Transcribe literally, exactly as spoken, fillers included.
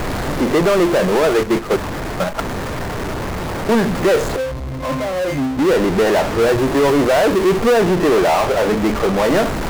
qui étaient dans les canaux avec des creux. Voilà. Poule d'Est. Elle est belle à peu agitée au rivage et peu agitée au large avec des creux moyens.